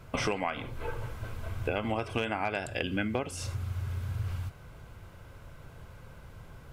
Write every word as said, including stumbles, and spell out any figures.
مشروع معين. تمام. وهدخل هنا على الممبرز،